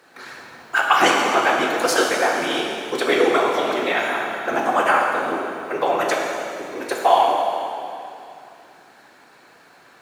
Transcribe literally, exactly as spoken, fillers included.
ให้ผมมาแบบนี้กูก็เสิร์ฟไปแบบนี้กูจะไปรู้ไหมว่าผมอยู่เนี่ยครับแล้วมันต้องมาด่ากันมันบอกมันจะมันจะฟ้อง